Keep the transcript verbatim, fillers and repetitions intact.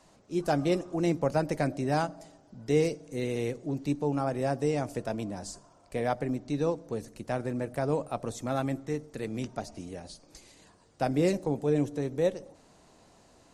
y también una importante cantidad de eh, un tipo, una variedad de anfetaminas, que ha permitido pues, quitar del mercado aproximadamente tres mil pastillas. También, como pueden ustedes ver,